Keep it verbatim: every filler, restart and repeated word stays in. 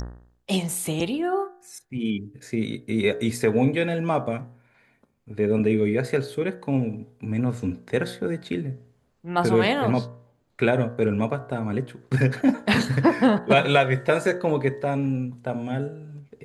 ¿En serio? Sí, sí, y, y según yo en el mapa, de donde digo yo hacia el sur es como menos de un tercio de Chile. Más o Pero el, el menos. mapa, claro, pero el mapa está mal hecho. La- las distancias como que están tan mal